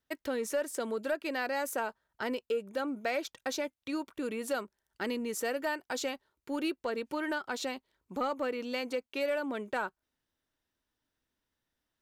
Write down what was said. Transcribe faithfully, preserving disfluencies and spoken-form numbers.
थंयसर समुद्र किनारे आसा आनी एकदम बेश्ट अशें ट्यूब ट्युरिजम आनी निसर्गान अशें पुरी परिपूर्ण अशें भ भरिल्लें जें केरळ म्हणटा